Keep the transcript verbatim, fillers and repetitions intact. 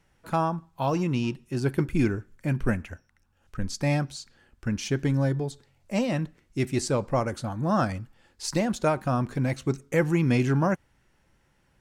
Com, all you need is a computer and printer. Print stamps, print shipping labels, and if you sell products online, Stamps dot com connects with every major market.